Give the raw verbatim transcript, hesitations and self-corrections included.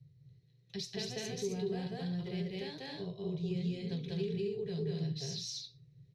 Estava situada a la dreta o orient del riu Orontes.